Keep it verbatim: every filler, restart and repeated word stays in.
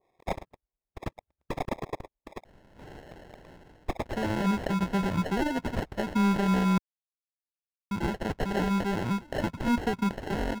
Äh, nicht einfach so ins Leere zu sprechen, sondern einfach dann so ins Umfeld